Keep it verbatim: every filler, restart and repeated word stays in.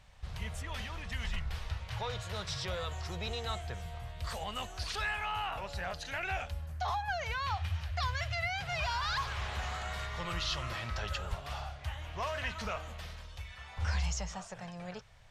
月曜夜じゅうじ。こいつの父親はクビになってるんだ。このクソ野郎！どうせ熱くなるな。トムよ、トム・クルーズよ。このミッションの変態長はワーリビックだ。これじゃさすがに無理。